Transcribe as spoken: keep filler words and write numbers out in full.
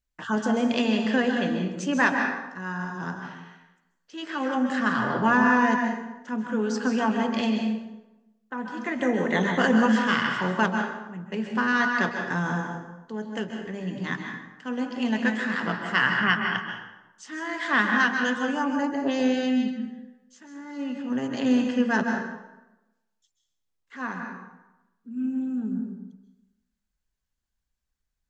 เขาจะเล่นเองเคยเห็นที่แบบอ่าที่เขาลงข่าวว่าทอมครูซเขายอมเล่นเองตอนที่กระโดดอะแล้วเผอิญว่าขาเขาแบบเหมือนไปฟาดกับเอ่อตัวตึกอะไรอย่างเงี้ยเขาเล่นเองแล้วก็ขาแบบขาหักอะใช่ขาหักเลยเขายอมเล่นเองใช่เขาเล่นเองคือแบบค่ะอืม